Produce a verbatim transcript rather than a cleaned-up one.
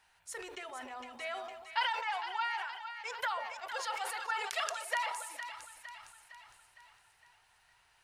Você me deu o anel, não deu? Era meu, não era? Então, eu podia fazer com ele o que eu quisesse.